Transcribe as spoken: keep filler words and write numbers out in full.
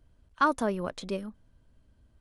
I'll tell you what to do.